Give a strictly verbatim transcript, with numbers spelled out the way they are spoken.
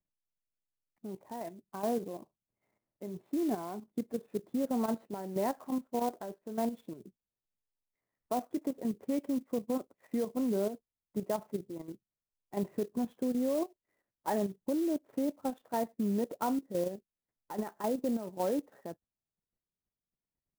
Okay, also in China gibt es für Tiere manchmal mehr Komfort als für Menschen. Was gibt es in Peking für, Hu- für Hunde, die Gassi gehen? Ein Fitnessstudio, einen Hunde-Zebrastreifen mit Ampel, eine eigene Rolltreppe.